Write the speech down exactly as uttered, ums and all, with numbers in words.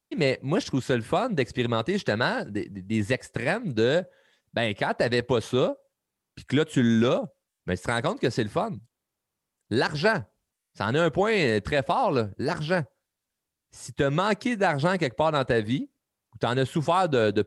mais moi, je trouve ça le fun d'expérimenter justement des, des extrêmes de ben quand tu n'avais pas ça, puis que là, tu l'as, ben, tu te rends compte que c'est le fun. L'argent, ça en est un point très fort, là. L'argent. Si tu as manqué d'argent quelque part dans ta vie, ou tu en as souffert de, de